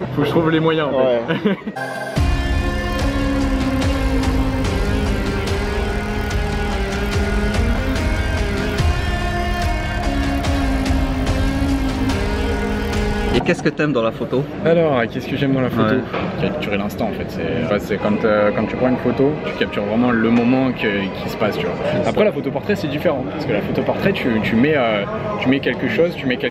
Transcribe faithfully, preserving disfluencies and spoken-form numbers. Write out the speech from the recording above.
Faut que je trouve les moyens en ouais. fait. Et qu'est-ce que t'aimes dans la photo? Alors, qu'est-ce que j'aime dans la photo? Ouais. Capturer l'instant en fait. C'est ouais, quand, euh, quand tu prends une photo, tu captures vraiment le moment que, qui se passe. Tu vois. Après, la photo portrait c'est différent parce que la photo portrait, tu, tu, mets, euh, tu mets quelque chose, tu mets quelque